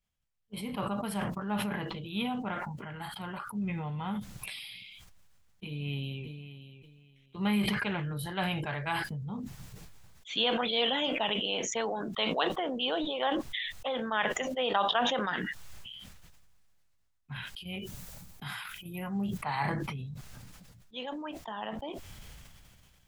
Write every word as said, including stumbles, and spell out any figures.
Y sí, toca pasar por la ferretería para comprar las tablas con mi mamá. Y tú me dices que las luces las encargaste, ¿no? Sí, amor, ya yo las encargué. Según tengo entendido, llegan el martes de la otra semana. Es que, ah, que llega muy tarde. Llegan muy tarde.